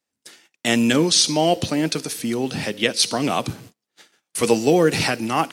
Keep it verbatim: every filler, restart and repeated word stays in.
And no small plant of the field had yet sprung up, for the Lord had not